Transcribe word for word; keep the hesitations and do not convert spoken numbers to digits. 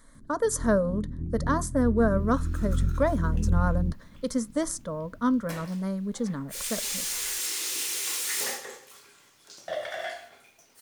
Others hold that as there were rough-coated greyhounds in Ireland, it is this dog under another name which is now accepted.